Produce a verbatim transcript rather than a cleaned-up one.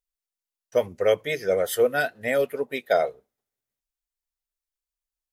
Són propis de la zona neotropical.